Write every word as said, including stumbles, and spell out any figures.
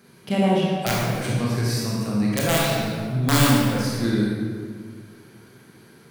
Quel âge ? ah, Je pense que c'est en décalage. Moins parce que